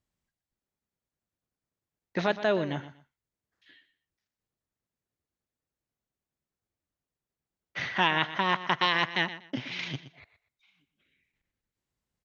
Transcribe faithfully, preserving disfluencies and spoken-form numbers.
Te falta una.